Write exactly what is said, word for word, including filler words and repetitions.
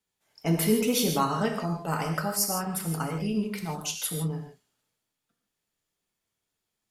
Empfindliche Ware kommt bei Einkaufswagen von Aldi in die Knautschzone.